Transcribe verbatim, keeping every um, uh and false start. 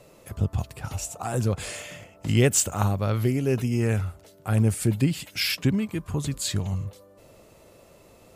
Apple Podcasts. Also, jetzt aber wähle dir eine für dich stimmige Position.